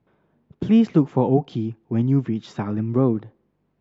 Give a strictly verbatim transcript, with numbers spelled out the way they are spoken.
please look for Okey when you reach Sallim Road